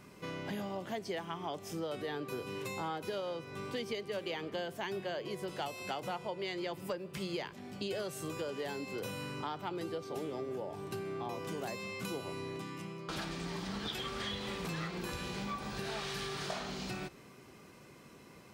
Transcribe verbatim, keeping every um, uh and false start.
哎呦，看起来好好吃哦，这样子啊，就最先就两个、三个，一直搞搞到后面要分批呀、啊，一二十个这样子啊，他们就怂恿我哦出来做。